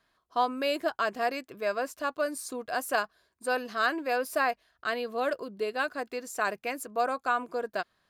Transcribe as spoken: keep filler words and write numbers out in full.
हो मेघ आधारीत वेवस्थापन सूट आसा जो ल्हान वेवसाय आनी व्हड उद्देगां खातीर सारकेंच बरो काम करता.